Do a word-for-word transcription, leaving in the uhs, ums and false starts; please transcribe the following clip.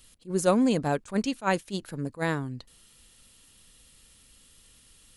He was only about twenty-five feet from the ground.